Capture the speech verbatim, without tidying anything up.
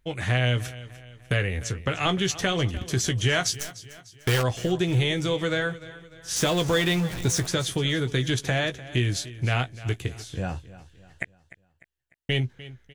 don't have that answer. But I'm just telling you, to suggest they are holding hands over there, celebrating the successful year that they just had, is not the case. Yeah. I mean,